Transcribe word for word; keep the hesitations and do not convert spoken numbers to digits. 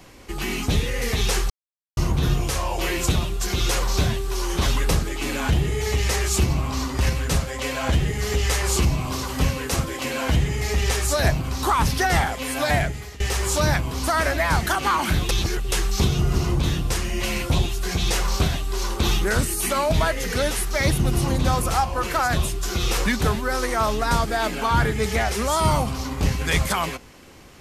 Slip, cross, jab, slip, slip, turn it out, come on. There's so much good space between those uppercuts. You can really allow that body to get low. They come